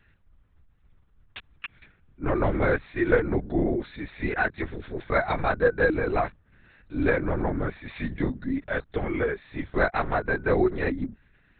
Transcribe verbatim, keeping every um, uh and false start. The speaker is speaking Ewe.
Nɔnɔme si le nugo sisi atiƒuƒu ƒe amadede le la le nɔnɔme sisi dzogoe etɔ̃ le si ƒe amadedewo nye yibɔ.